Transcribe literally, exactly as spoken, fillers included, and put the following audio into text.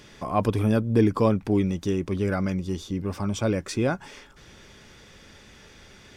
από τη χρονιά των τελικών που είναι και υπογεγραμμένη και έχει προφανώς άλλη αξία.